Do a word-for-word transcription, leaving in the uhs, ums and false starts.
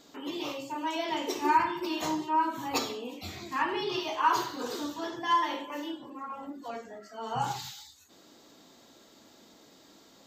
समयलाई ध्यान दिउँ भने हामीले आफ्नो सफलतालाई पनि कमाउनु पर्दछ।